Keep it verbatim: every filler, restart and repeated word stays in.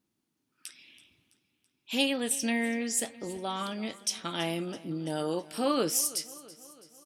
Hey listeners, long time no post.